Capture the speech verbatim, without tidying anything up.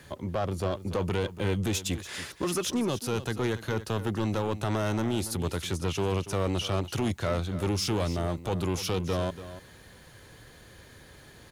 bardzo dobry wyścig. Może zacznijmy od tego, jak to wyglądało tam na miejscu, bo tak się zdarzyło, że cała nasza trójka wyruszyła na podróż do